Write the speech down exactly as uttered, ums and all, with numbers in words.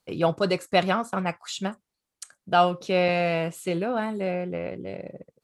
ils n'ont pas d'expérience en accouchement. Donc, euh, c'est là, hein, le, le, le,